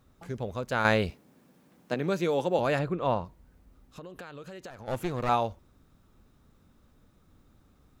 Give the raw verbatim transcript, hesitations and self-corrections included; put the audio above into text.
คือผมเข้าใจแต่ในเมื่อ ซี อี โอ เขาบอกว่าอยากให้คุณออกเขาต้องการลดค่าใช้จ่ายของออฟฟิศของเรา